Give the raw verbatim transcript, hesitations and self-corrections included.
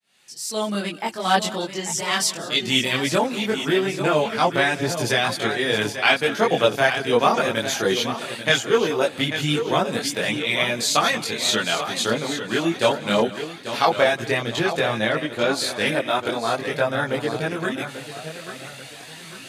slow-moving ecological disaster. Indeed, and we don't even really know how bad this disaster is. I've been troubled by the fact that the Obama administration has really let B P run this thing, and scientists are now concerned that we really don't know how bad the damage is down there because they have not been allowed to get down there and make independent reading.